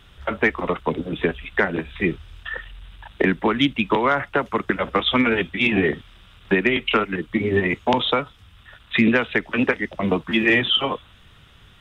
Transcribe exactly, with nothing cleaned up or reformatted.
parte de correspondencia fiscal, es decir, el político gasta porque la persona le pide derechos, le pide cosas, sin darse cuenta que cuando pide eso